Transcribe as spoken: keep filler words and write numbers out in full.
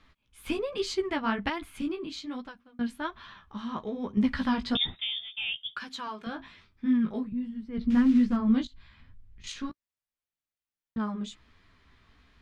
Senin işin de var. Ben senin işine odaklanırsam, aa o ne kadar çalıştı, kaç aldı? Hmm, o yüz üzerinden yüz almış. Şu almış.